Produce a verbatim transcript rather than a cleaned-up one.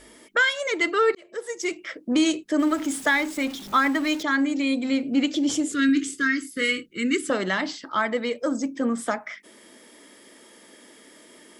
Ben yine de böyle azıcık bir tanımak istersek, Arda Bey kendiyle ilgili bir iki bir şey söylemek isterse e, ne söyler? Arda Bey azıcık tanısak.